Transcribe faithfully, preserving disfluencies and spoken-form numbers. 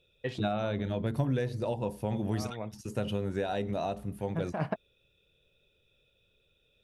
Ja, genau. Bei Compilations auch auf Funk, wo ich Ah, sage, Mann. das ist dann schon eine sehr eigene Art von Funk. Also